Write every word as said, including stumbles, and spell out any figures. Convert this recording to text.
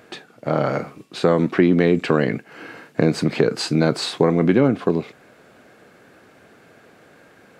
uh, some pre-made terrain and some kits, and that's what I'm going to be doing for